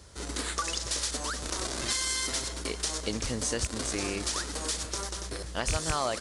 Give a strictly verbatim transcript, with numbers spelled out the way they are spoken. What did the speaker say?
inconsistency. I somehow like